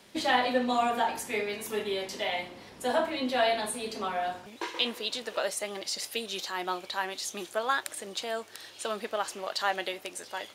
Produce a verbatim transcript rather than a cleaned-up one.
Share even more of that experience with you today. So I hope you enjoy and I'll see you tomorrow. In Fiji they've got this thing and it's just Fiji time all the time. It just means relax and chill. So when people ask me what time I do things, it's like